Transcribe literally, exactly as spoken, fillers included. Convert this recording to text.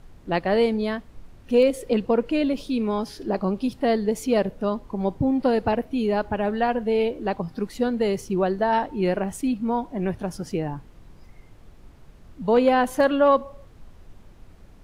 la academia, que es el por qué elegimos la conquista del desierto como punto de partida para hablar de la construcción de desigualdad y de racismo en nuestra sociedad. Voy a hacerlo